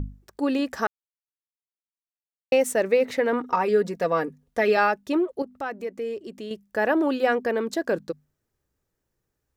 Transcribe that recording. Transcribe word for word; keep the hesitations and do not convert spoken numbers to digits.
कुली सर्वेक्षणम् आयोजितवान्, तया किम् उत्पाद्यते इति करमूल्याङ्कनं च कर्तुम्।